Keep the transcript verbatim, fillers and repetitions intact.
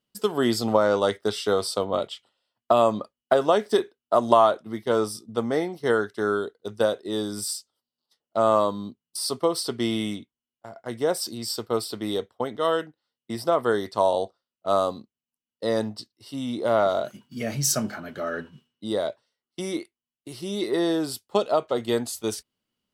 the reason why I like this show so much. Um, I liked it a lot because the main character that is um, supposed to be, I guess he's supposed to be a point guard. He's not very tall. Um, and he... Uh, yeah, he's some kind of guard. Yeah. He he is put up against this